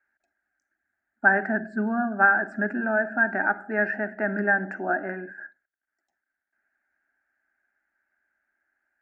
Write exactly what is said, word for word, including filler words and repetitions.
Walter Zur war als Mittelläufer der Abwehrchef der Millerntor-Elf.